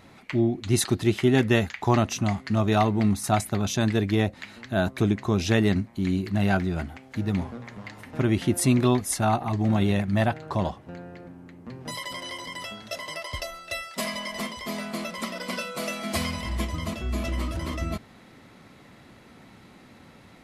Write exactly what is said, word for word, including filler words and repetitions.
U Disco tri hiljade konačno novi album sastava Šenderg je e, toliko željen i najavljivan. Idemo. Prvi hit single sa albuma je Merak Kolo.